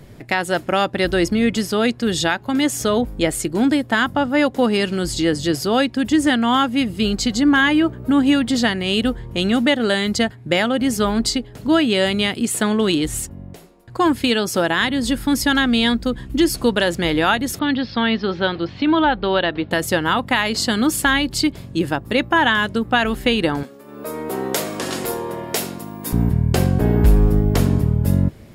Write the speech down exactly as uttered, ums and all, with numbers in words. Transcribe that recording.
A Casa Própria dois mil e dezoito já começou e a segunda etapa vai ocorrer nos dias dezoito, dezenove e vinte de maio no Rio de Janeiro, em Uberlândia, Belo Horizonte, Goiânia e São Luís. Confira os horários de funcionamento, descubra as melhores condições usando o simulador habitacional Caixa no site e vá preparado para o feirão.